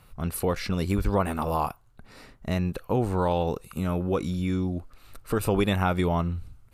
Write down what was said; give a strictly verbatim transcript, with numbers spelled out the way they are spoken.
unfortunately. He was running a lot. And overall, you know, what you... First of all, we didn't have you on